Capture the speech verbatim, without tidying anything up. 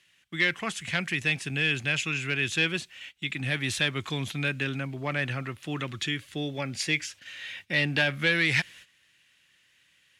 We go across the country thanks to N I R S, National Radio Service. You can have your Sabre calls on that daily number one eight hundred four two two four one six. And uh, very happy.